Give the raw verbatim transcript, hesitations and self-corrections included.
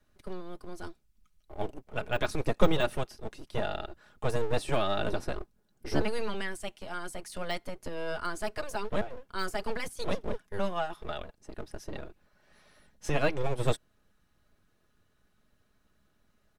Comment, comment ça? En gros, la, la personne qui a commis la faute, donc qui a causé une blessure à l'adversaire. Je... Non mais oui, mais on met un sac, un sac sur la tête, euh, un sac comme ça, hein, ouais. Un sac en plastique, ouais, ouais. L'horreur. Bah ouais, c'est comme ça, c'est, euh, c'est les règles donc de ce